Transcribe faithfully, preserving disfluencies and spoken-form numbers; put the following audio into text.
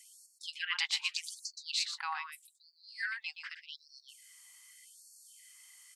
You wanted to change the situation going forward, you could be.